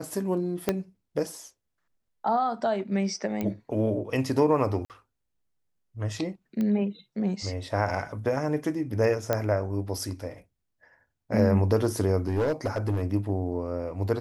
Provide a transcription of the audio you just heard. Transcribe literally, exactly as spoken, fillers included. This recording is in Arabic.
الممثل والفيلم بس. اه طيب ماشي تمام. و- وانت دور وانا دور. ماشي. ماشي ماشي. ماشي، ه- ب- هنبتدي بداية سهلة وبسيطة يعني. آه، مم. مدرس رياضيات لحد ما يجيبوا آه، مدرس